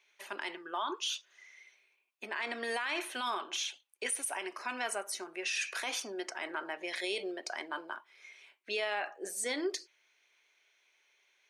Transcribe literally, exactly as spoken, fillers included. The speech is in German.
von einem Launch. In einem Live-Launch ist es eine Konversation. Wir sprechen miteinander, wir reden miteinander. Wir sind